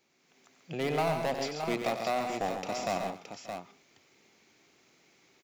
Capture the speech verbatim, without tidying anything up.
Leila bought frittata for Thursa.